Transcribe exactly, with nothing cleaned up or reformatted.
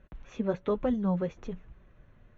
Севастополь новости.